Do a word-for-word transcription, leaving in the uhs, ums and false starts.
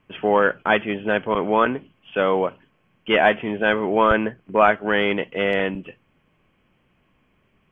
for iTunes nine point one. So get iTunes nine point one, Black Rain, and